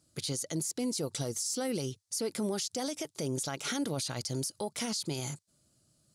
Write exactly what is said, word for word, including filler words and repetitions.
washes and spins your clothes slowly so it can wash delicate things like hand wash items or cashmere.